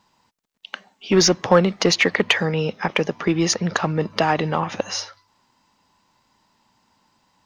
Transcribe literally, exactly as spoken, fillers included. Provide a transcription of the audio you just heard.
He was appointed district attorney after the previous incumbent died in office.